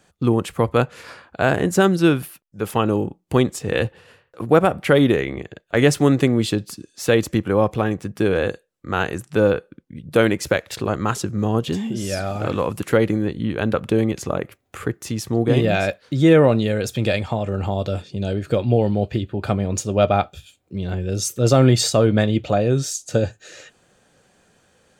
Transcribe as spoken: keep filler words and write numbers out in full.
launch proper. Uh, in terms of the final points here, web app trading, I guess one thing we should say to people who are planning to do it, Matt, is that you don't expect like massive margins. Yeah. A lot of the trading that you end up doing, it's like pretty small gains. Yeah. Year on year, it's been getting harder and harder. You know, we've got more and more people coming onto the web app. You know, there's there's only so many players to